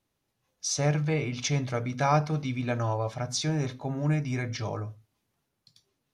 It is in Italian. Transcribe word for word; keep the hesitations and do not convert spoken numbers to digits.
Serve il centro abitato di Villanova, frazione del comune di Reggiolo.